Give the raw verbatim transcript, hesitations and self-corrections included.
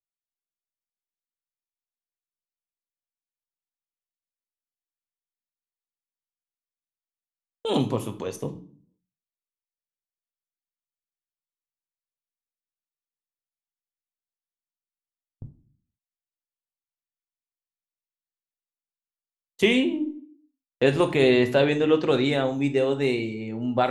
Mm, por supuesto. Sí, es lo que estaba viendo el otro día, un video de un bar